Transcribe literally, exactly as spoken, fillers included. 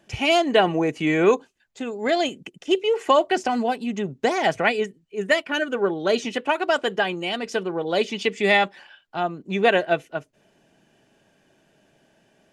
tandem with you to really keep you focused on what you do best, right? Is is that kind of the relationship? Talk about the dynamics of the relationships you have. Um, you've got a, a, a